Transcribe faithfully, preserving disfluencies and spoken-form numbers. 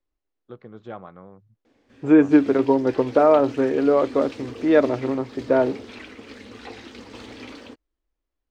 lo que nos llama, ¿no? Sí, sí, pero como me contabas, eh, luego acabas sin piernas en un hospital.